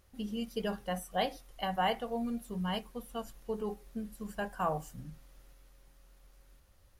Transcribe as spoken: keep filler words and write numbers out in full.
behielt jedoch das Recht, Erweiterungen zu Microsoft-Produkten zu verkaufen.